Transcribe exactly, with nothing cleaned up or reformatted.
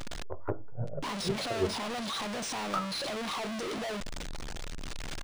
عشان فعلا حاجة صعبة، مش أي حد يقدر